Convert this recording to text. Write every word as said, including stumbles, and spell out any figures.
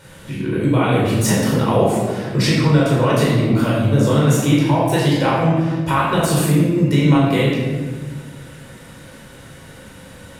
überall irgendwelche Zentren auf und schickt hunderte Leute in die Ukraine, sondern es geht hauptsächlich darum, Partner zu finden, denen man Geld